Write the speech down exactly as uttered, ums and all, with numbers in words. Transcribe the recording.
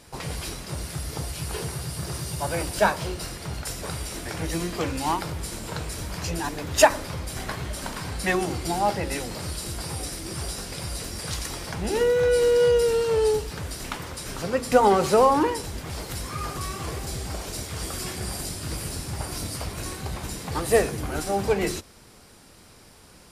Jadi, mereka jumpa semua, cina macam, lewu, mau apa lewu? Hmm, kami dansa, eh? Ansel, mana tahu polis?